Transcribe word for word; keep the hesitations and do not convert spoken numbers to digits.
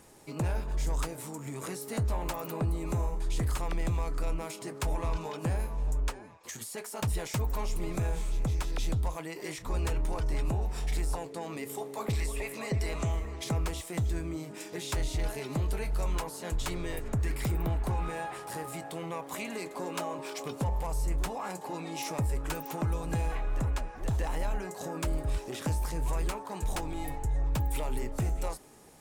J'aurais voulu rester dans l'anonymat. J'ai cramé ma ganache, t'es pour la monnaie. Tu le sais que ça devient chaud quand je m'y mets. J'ai parlé et je connais le poids des mots. Je les entends mais faut pas que je les suive mes démons. Jamais je fais demi et je sais gérer. Montrer comme l'ancien Jimmy. Décris mon commerce. Très vite on a pris les commandes. Je peux pas passer pour un commis. Je suis avec le polonais derrière le chromie. Et je resterai vaillant comme promis. V'là les pétasses.